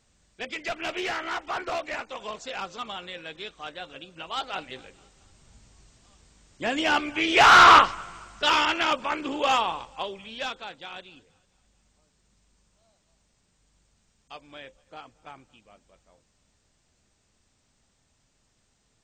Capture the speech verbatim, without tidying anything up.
लेकिन जब नबी आना बंद हो गया तो गौसे आजम आने लगे, ख्वाजा गरीब नवाज आने लगे, यानी अंबिया का आना बंद हुआ, औलिया का जारी है। अब मैं काम काम की बात बताऊं।